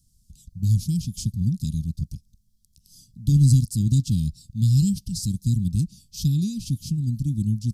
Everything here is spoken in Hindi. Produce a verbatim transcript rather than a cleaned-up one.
भाषा शिक्षक म्हणून कार्यरत होते. दोन हजार चौदाच्या महाराष्ट्र सरकारमध्ये शालेय शिक्षण मंत्री विनोदजी